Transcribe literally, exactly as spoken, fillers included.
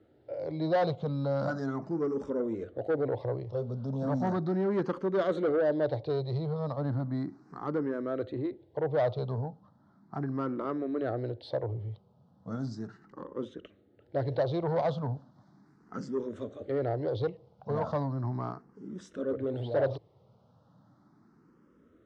لذلك هذه العقوبة الأخروية. العقوبة الأخروية. طيب الدنيوية. العقوبة الدنيوية تقتضي عزله عما تحت يده، فمن عرف بعدم أمانته رفعت يده عن المال العام ومنع من التصرف فيه وعزر. عزر، لكن تعزيره عزله. عزله فقط. اي نعم، يعزل ويؤخذ منه ما يسترد منه.